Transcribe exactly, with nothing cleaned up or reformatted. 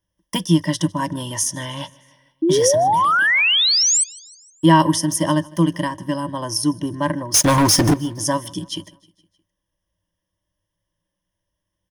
Teď je každopádně jasné, že se mu nelíbím. Já už jsem si ale tolikrát vylámala zuby marnou snahou se druhým zavděčit.